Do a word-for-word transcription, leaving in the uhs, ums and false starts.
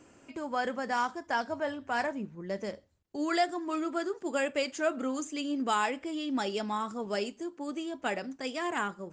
வருவதாக தகவல் பரவியுள்ளது. உலகம் முழுவதும் புகழ்பெற்ற ப்ரூஸ் லீயின் வாழ்க்கையை மையமாக வைத்து புதிய படம் தயாராக